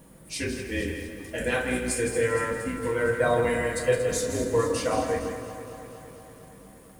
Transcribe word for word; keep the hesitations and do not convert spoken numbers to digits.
shouldn't be. And that means that there are people that are Delawareans getting their schoolwork shopping.